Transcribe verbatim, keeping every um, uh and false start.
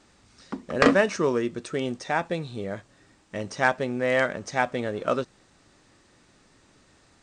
And eventually, between tapping here and tapping there and tapping on the other